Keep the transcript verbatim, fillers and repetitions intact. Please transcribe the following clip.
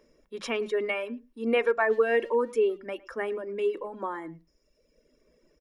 You change your name, you never by word or deed make claim on me or mine.